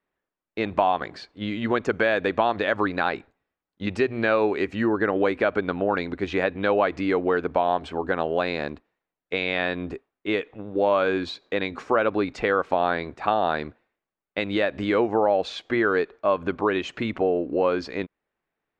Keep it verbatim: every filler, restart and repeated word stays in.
in bombings. You, you went to bed. They bombed every night. You didn't know if you were going to wake up in the morning because you had no idea where the bombs were going to land. And it was an incredibly terrifying time. And yet the overall spirit of the British people was in